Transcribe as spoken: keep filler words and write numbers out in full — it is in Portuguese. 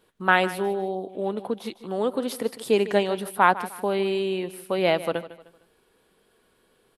Mas o, o único, di- no único distrito que ele ganhou de fato foi, foi Évora.